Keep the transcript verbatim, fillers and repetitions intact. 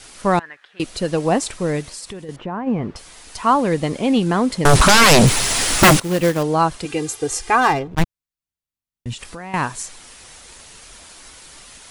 For on a cape to the westward stood a giant, taller than any mountain pine, who glittered aloft against the sky like polished brass.